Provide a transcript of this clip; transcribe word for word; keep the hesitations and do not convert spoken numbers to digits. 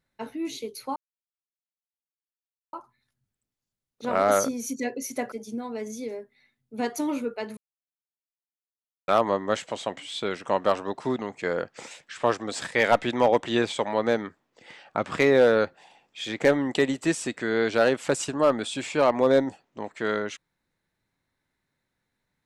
rue chez toi. Genre, ah. si, si t'as si t'as dit non, vas-y, euh, va-t'en, je veux pas te voir. Ah, moi, moi, je pense en plus, euh, je gamberge beaucoup, donc euh, je pense que je me serais rapidement replié sur moi-même. Après, euh, j'ai quand même une qualité, c'est que j'arrive facilement à me suffire à moi-même. Donc, euh, je